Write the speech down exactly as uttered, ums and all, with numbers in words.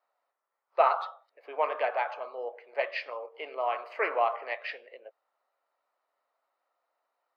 But if we want to go back to a more conventional inline three-wire connection in the